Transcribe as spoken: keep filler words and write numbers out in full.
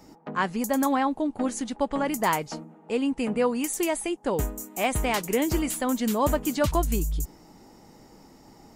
A vida não é um concurso de popularidade. Ele entendeu isso e aceitou. Esta é a grande lição de Novak Djokovic.